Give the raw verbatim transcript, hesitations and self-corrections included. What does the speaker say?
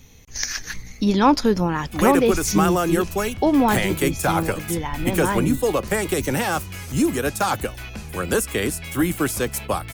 Il entre dans la clandestinité au mois de décembre de la même année. Because when you fold a pancake in half, you get a taco. Or in this case, three for six bucks.